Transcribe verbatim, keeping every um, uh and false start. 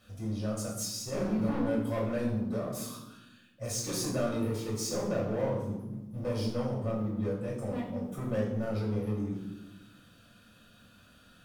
intelligence artificielle, mais on a un problème d'offre. Est-ce que c'est dans les réflexions d'avoir, imaginons, on prend une bibliothèque, on, on peut maintenant générer des